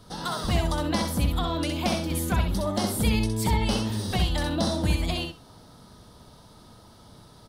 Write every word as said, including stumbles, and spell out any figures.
I built a massive army headed straight for the city.